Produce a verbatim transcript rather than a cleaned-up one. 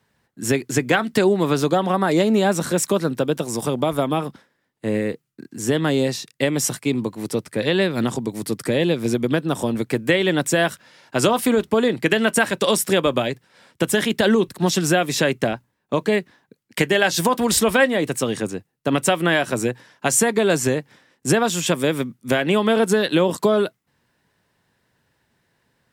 זה, זה גם תאום, אבל זו גם רמה. ייני אז אחרי סקוטלנד, אתה בטח זוכר, בא ואמר, אה, זה מה יש, הם משחקים בקבוצות כאלה, ואנחנו בקבוצות כאלה, וזה באמת נכון, וכדי לנצח, אז לא אפילו את פולין, כדי לנצח את אוסטריה בבית, אתה צריך התעלות, כמו של זהבי שהייתה, אוקיי? כדי להשוות מול סלובניה, היית צריך את זה, את המצב נייח הזה, הסגל הזה, זה משהו שווה, ו- ואני אומר את זה לאורך כל